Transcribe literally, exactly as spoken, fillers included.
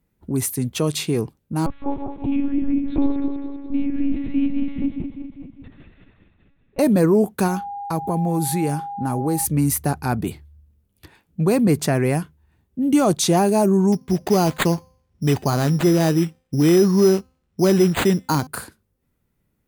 Winston Churchill n'afọ iri itoolu. E mere ụka akwamozu ya na Westminster Abbey. Mgbe e mechara ya, ndị ọchịagha ruru puku atọ mekwara njegharị wee ruo Wellington Arch.